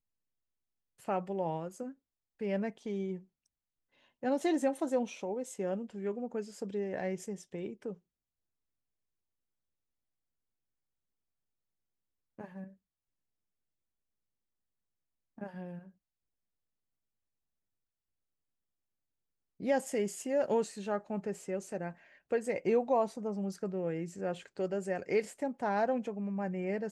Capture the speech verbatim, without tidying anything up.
fabulosa. Pena que. Eu não sei, eles iam fazer um show esse ano. Tu viu alguma coisa sobre a esse respeito? Aham, aham. Ia ser esse ano, ou se já aconteceu, será? Pois é, eu gosto das músicas do Oasis, eu acho que todas elas. Eles tentaram, de alguma maneira,